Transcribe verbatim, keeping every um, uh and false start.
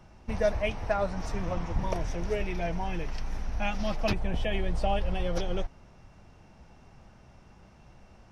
We've done eight thousand two hundred miles, so really low mileage. Uh, my colleague's going to show you inside and let you have a little look.